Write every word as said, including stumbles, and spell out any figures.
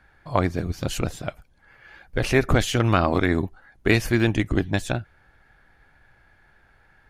oedd e wythnos diwethaf. Felly'r cwestiwn mawr yw, beth fydd yn digwydd nesaf?